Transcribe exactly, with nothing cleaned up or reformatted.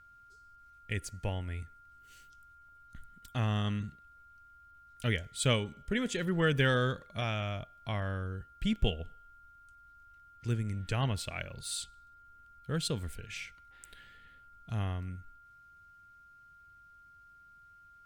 It's balmy. Um. Oh yeah. So pretty much everywhere there uh, are people living in domiciles, there are silverfish. Um.